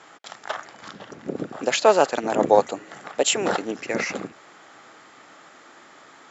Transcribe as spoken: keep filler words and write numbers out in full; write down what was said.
Да что завтра на работу? Почему ты не пьешь?